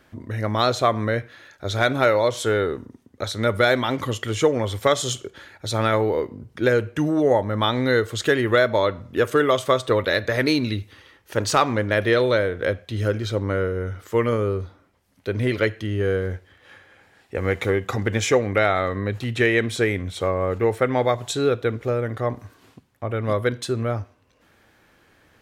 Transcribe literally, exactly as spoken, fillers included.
hænger meget sammen med. Altså han har jo også øh, altså han har været i mange konstellationer, så først altså han har jo lavet duoer med mange øh, forskellige rapper, og jeg følte også først, det var, da, da han egentlig fandt sammen med Nadel, at, at de havde ligesom øh, fundet den helt rigtige øh, jamen, kombination der med D J M C'en, så det var fandme bare på tide, at den plade den kom, og den var venttiden værd.